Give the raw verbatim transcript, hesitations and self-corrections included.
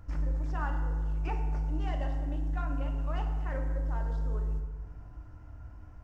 Ett nederst i mittgangen och ett här uppe i talarstolen.